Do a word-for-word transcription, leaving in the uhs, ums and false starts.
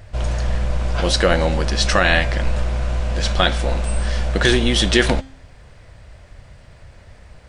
what's going on with this track and this platform, because it used a different